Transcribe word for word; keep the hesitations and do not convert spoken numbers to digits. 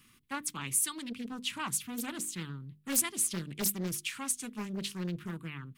That's why so many people trust Rosetta Stone. Rosetta Stone is the most trusted language learning program